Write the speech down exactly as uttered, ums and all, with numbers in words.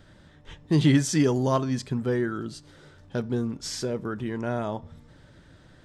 You can see a lot of these conveyors have been severed here now.